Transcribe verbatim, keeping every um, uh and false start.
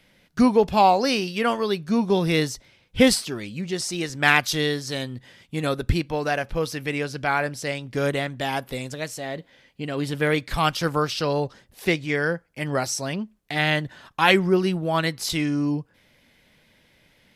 Google Paulie, you don't really Google his history. You just see his matches and, you know, the people that have posted videos about him saying good and bad things. Like I said, you know, he's a very controversial figure in wrestling. And I really wanted to